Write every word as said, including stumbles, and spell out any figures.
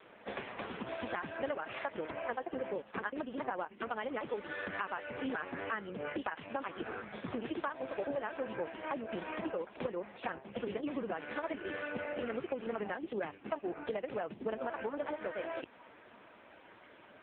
Isa, dalawa, tatlo, hanggang sa puso. Ang aking magiging asawa, ang pangalan niya ay Cody. Apat, lima, anim, sita, damay. Hindi sisipa ang puso ko kung wala ang Cody ko. Ayusin, ito, walo, siyang, ito rin ang iyong hulugan, mga daliit. Tingnan mo si Cody na maganda ang isura. Sampu, eleven, twelve, walang tumatakbo hanggang alas twelve.